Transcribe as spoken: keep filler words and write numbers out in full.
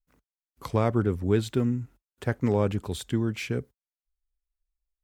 collaborative wisdom, technological stewardship,